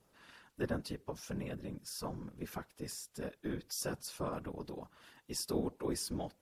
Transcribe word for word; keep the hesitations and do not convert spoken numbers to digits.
Det är den typ av förnedring som vi faktiskt utsätts för då och då. I stort och i smått